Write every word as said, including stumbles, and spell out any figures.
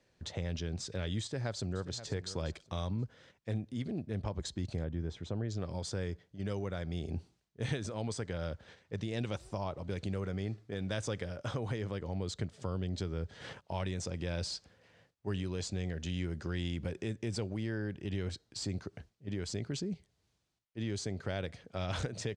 tangents. And I used to have some nervous have tics some nervous like, tics. um, and even in public speaking, I do this for some reason. I'll say, you know what I mean? It's almost like a, at the end of a thought, I'll be like, you know what I mean? And that's like a, a way of like almost confirming to the audience, I guess, were you listening or do you agree? But it, it's a weird idiosync- idiosyncrasy, idiosyncratic uh, tick